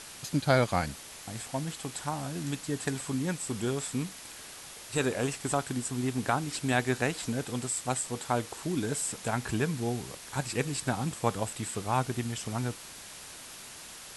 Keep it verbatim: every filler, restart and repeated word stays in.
ein Teil rein. Ich freue mich total, mit dir telefonieren zu dürfen. Ich hätte ehrlich gesagt in diesem Leben gar nicht mehr gerechnet und das, was total cool ist, dank Limbo hatte ich endlich eine Antwort auf die Frage, die mir schon lange